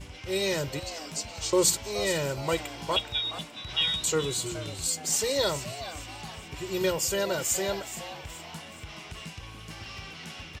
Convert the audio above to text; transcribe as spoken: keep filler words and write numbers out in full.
And host and Mike Mike Services. Sam, you can email Sam at Sam.